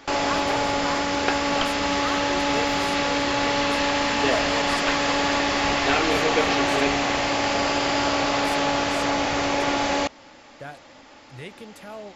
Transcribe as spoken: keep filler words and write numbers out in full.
That they can tell